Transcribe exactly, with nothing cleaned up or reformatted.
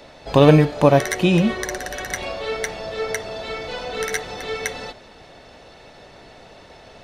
Puedo venir por aquí.